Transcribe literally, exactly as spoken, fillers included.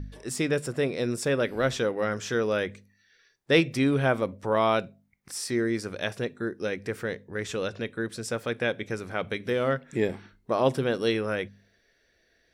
See, that's the thing. And say like Russia, where I'm sure like they do have a broad series of ethnic group, like different racial ethnic groups and stuff like that because of how big they are. Yeah. But ultimately, like